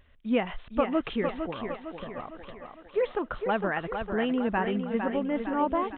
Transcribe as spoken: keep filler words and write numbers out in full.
Yes, but yes, look here, but Squirrel, look here, Squirrel. You're so clever You're so at explaining clever about invisibleness and all that.